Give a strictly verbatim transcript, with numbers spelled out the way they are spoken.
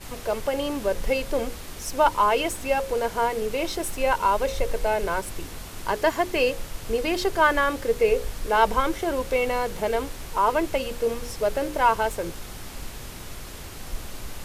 कम्पनीं वर्धयितुं स्व आयस्य पुनः निवेशस्य आवश्यकता नास्ति, अतः ते निवेशकानां कृते लाभांशरूपेण धनम् आवंटयितुं स्वतन्त्राः सन्ति।